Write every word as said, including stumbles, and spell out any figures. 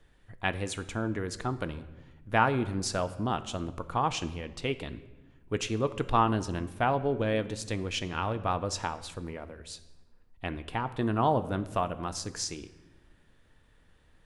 at his return to his company, valued himself much on the precaution he had taken, which he looked upon as an infallible way of distinguishing Ali Baba's house from the others, and the captain and all of them thought it must succeed.